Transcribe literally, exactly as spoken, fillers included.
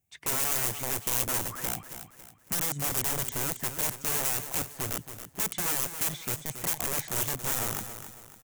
Škola je v živote jednoduché. Mali sme výročnú sa kostolová v otcovi. Počúvala staršia sestra a našla, že dvoma.